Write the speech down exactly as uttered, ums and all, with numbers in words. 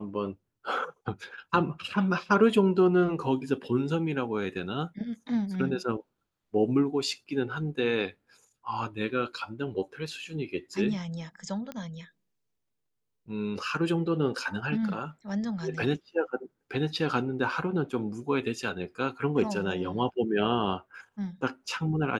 한번 한 한 하루 정도는 거기서 본섬이라고 해야 되나? 음, 음, 그런 음. 데서 머물고 싶기는 한데, 아, 내가 감당 못할 수준이겠지? 아니야, 아니야. 그 정도는 아니야. 음, 하루 정도는 응, 가능할까? 완전 근데 가능해. 베네치아, 가- 베네치아 갔는데 하루는 좀 묵어야 되지 않을까? 그런 거 그럼, 있잖아. 영화 보면 응. 딱 창문을